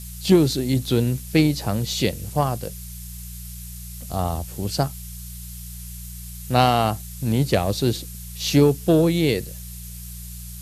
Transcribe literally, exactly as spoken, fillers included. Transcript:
就是一尊非常显化的啊菩萨。那你假如是修般若的，